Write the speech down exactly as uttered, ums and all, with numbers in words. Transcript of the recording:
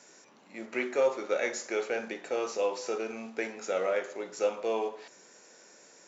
you break off with your ex girlfriend because of certain things ah right for example